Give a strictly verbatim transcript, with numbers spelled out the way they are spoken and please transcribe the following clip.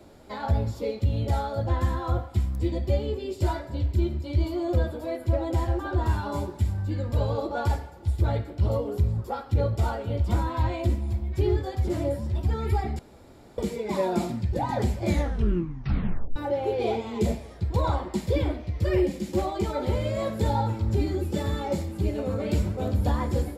Out and shake it all about. Do the baby shark, do do do do. Those are words coming out of my mouth. Do the robot, strike a pose, rock your body in time. Do the twist, it goes like yeah. One, two, three, roll your hands up to the side, skin of a ring from side to